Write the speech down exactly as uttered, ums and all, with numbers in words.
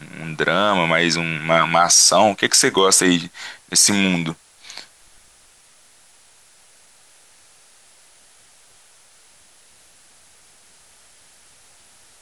um drama, mais um- uma, uma ação? O que que você gosta aí desse mundo?